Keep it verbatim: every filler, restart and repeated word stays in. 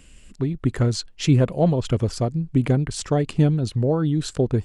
because she had almost of a sudden begun to strike him as more useful to